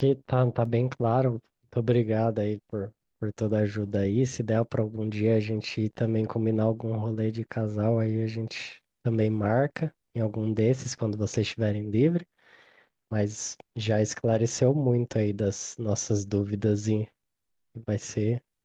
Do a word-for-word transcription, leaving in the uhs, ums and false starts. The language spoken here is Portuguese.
que tá, tá bem claro. Muito obrigado aí por, por toda a ajuda aí. Se der para algum dia a gente ir também combinar algum rolê de casal, aí a gente também marca em algum desses quando vocês estiverem livre. Mas já esclareceu muito aí das nossas dúvidas e vai ser